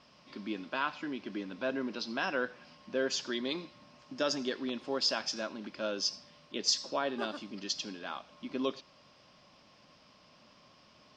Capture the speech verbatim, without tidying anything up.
You could be in the bathroom, you could be in the bedroom, it doesn't matter. They're screaming. It doesn't get reinforced accidentally because it's quiet enough you can just tune it out. You can look